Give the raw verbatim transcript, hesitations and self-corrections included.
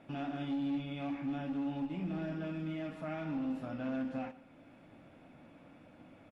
أن يحمدوا بما لم يفعلوا فلا تحمدوا